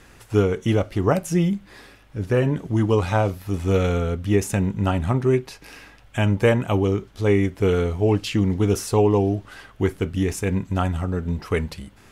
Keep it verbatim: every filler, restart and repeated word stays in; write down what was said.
the Evapi Radzi, then we will have the B S N nine hundred, and then I will play the whole tune with a solo with the B S N nine hundred twenty.